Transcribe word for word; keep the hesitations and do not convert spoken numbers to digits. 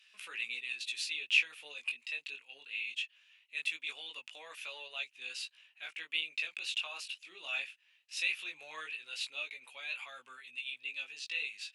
comforting it is to see a cheerful and contented old age, and to behold a poor fellow like this, after being tempest-tossed through life, safely moored in a snug and quiet harbor in the evening of his days.